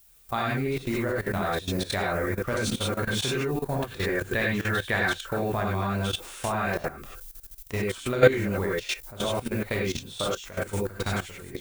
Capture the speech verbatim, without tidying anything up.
I immediately recognized in this gallery the presence of a considerable quantity of the dangerous gas called by miners fire damp, the explosion of which has often occasioned such dreadful catastrophes.